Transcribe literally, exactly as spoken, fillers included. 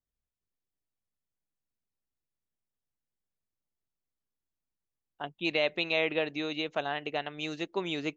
हाँ, कि wrapping add कर दियो, ये फलाना ठिकाना, म्यूजिक को म्यूजिक